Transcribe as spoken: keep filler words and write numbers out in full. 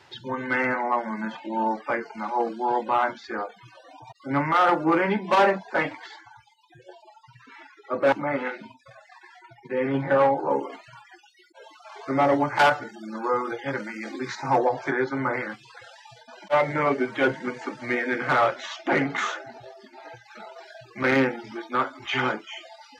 There's one man alone in this world facing the whole world by himself. And no matter what anybody thinks about man, Danny Harold Rowland, no matter what happens in the road ahead of me, at least I'll walk it as a man. I know the judgments of men and how it stinks. Man was not judged.